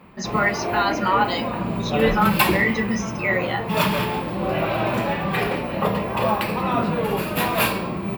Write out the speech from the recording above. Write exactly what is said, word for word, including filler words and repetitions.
were spasmodic. She was on the verge of hysteria.